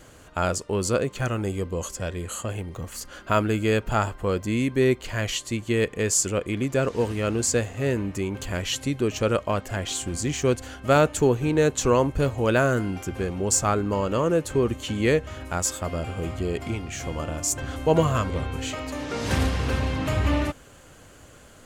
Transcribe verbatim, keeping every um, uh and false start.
از اوضاع کرانه باختری خواهیم گفت. حمله پهپادی به کشتی اسرائیلی در اقیانوس هند. این کشتی دچار آتش سوزی شد و توهین ترامپ هلند به مسلمانان ترکیه از خبرهای این شماره است. با ما همراه باشید.